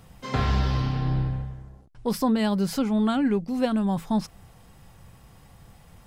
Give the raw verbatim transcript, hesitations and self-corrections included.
Au sommaire de ce journal, le gouvernement français